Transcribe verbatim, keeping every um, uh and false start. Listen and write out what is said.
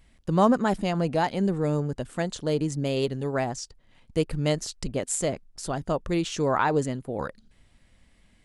The moment my family got in the room with the French lady's maid and the rest, they commenced to get sick, so I felt pretty sure I was in for it.